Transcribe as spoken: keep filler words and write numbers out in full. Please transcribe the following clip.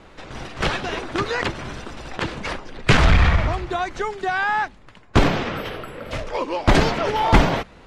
Đại bàng thương nhất. Không đợi chúng ta.